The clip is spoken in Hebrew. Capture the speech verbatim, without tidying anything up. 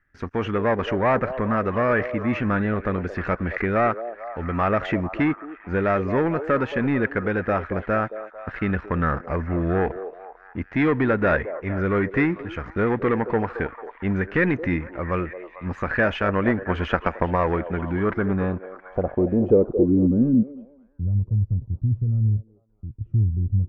בסופו של דבר, בשורה התחתונה, הדבר היחידי שמעניין אותנו בשיחת מחירה או במהלך שיווקי, זה לעזור לצד השני לקבל את ההחלטה הכי נכונה עבורו. איתי או בלעדיי. אם זה לא איתי, לשחרר אותו למקום אחר. אם זה כן איתי, אבל מסכי עשן עולים, כמו ששחף אמר, או התנגדויות למיניהן, שאנחנו יודעים שרק פוגעים בהן, זה המקום הסמכותי שלנו, שוב, בהתמקד